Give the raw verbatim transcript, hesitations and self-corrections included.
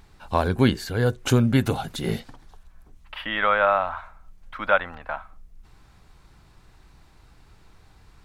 알고 있어야 준비도 하지. 길어야 두 달입니다.